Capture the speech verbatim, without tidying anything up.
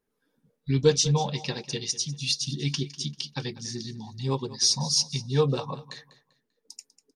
Le bâtiment est caractéristique du style éclectique avec des éléments néo-Renaissance et néo-baroque.